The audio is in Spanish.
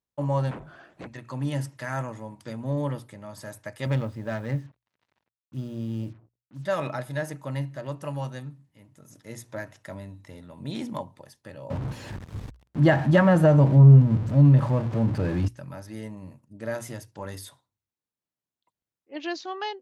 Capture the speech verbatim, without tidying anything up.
módem, entre comillas, caro, rompemuros, que no sé hasta qué velocidades. Y claro, al final se conecta al otro módem, entonces es prácticamente lo mismo, pues, pero ya, ya me has dado un, un mejor punto de vista, más bien, gracias por eso. En resumen,